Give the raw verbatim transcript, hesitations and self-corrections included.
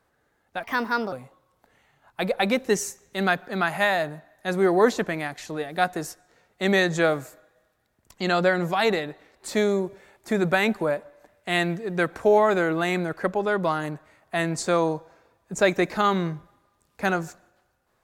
That, Come humbly. I, I get this in my in my head as we were worshiping, actually. I got this image of, you know, they're invited to, to the banquet, and they're poor, they're lame, they're crippled, they're blind, and so it's like they come kind of